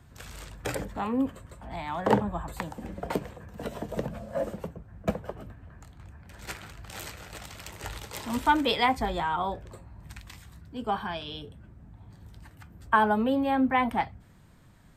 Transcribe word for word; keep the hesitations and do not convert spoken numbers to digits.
咁誒，我拎開個盒先。咁分別咧就有呢個係 aluminium blanket，